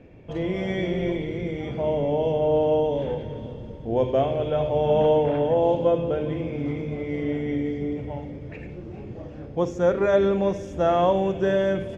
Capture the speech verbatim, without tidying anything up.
وبعله وبليه وسر المستودع